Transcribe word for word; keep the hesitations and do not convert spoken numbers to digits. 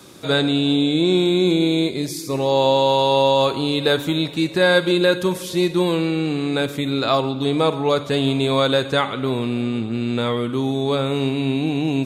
بني إسرائيل في الكتاب لتفسدن في الأرض مرتين ولتعلن علوا